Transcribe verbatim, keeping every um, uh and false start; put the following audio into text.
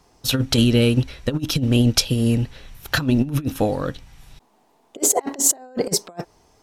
or dating that we can maintain coming moving forward. This episode is brought